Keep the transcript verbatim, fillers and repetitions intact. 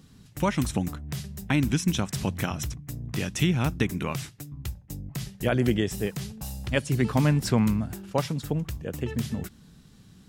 Forschungsfunk, ein Wissenschaftspodcast der T H Deggendorf. Ja, liebe Gäste, herzlich willkommen zum Forschungsfunk der Technischen Hochschule.